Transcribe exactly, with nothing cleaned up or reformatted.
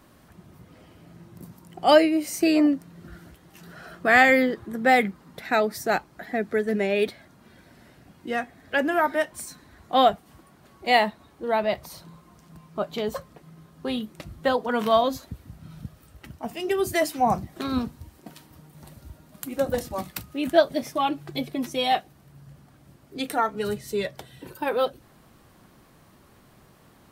I've seen where the bird house that her brother made. Yeah, and the rabbits. Oh, yeah, the rabbits hutches. We built one of those. I think it was this one. Mm. We built this one. We built this one, if you can see it. You can't really see it. Can't really.